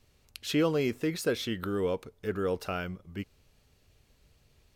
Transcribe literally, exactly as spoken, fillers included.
She only thinks that she grew up in real time because